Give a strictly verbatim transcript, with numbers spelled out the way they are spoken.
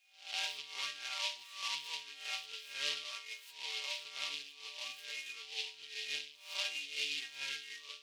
As of right now, we'll start off with just a fair light exploring after boundaries. We're on stage at Apollo Pavilion, slightly alien territory, but